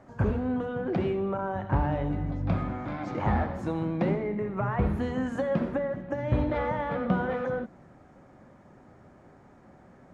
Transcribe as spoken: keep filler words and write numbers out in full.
Couldn't believe my eyes. She had so many devices.